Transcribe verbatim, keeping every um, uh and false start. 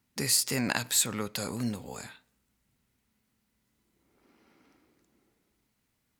Das ist in absoluter Unruhe.